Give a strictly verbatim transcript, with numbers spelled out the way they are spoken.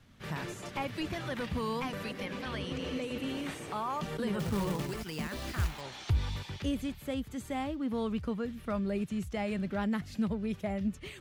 Everything Liverpool, everything for ladies. Ladies of Liverpool with Leanne Campbell. Is it safe to say we've all recovered from Ladies' Day and the Grand National weekend?